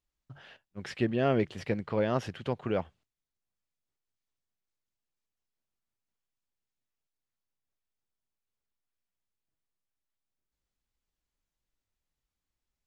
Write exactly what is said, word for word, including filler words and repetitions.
Donc ce qui est bien avec les scans coréens, c'est tout en couleur.